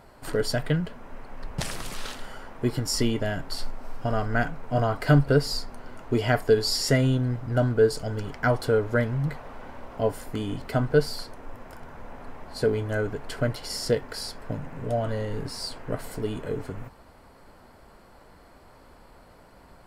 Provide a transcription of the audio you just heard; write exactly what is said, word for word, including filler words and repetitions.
for a second, we can see that on our map, on our compass, we have those same numbers on the outer ring of the compass. So we know that twenty-six point one is roughly over